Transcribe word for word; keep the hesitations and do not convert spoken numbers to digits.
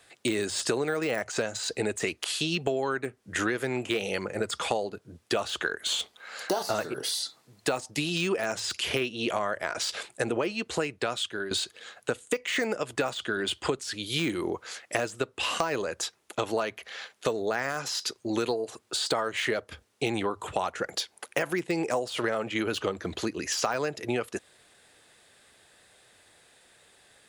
is still in early access, and it's a keyboard-driven game, and it's called Duskers. Duskers. Uh, Dus- D U S K E R S. And the way you play Duskers, the fiction of Duskers puts you as the pilot of, like, the last little starship in your quadrant. Everything else around you has gone completely silent, and you have to